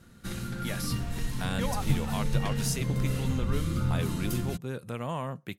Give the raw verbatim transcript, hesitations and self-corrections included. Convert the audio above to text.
Yes. And, you know, are, are disabled people in the room? I really hope that there are, because